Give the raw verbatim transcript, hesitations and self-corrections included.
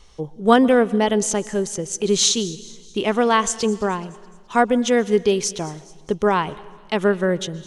Wonder of metempsychosis, it is she, the everlasting bride, harbinger of the day star, the bride, ever virgin.